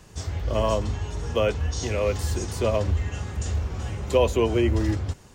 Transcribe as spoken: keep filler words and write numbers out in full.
Um, but, you know, it's, it's, um, it's also a league where you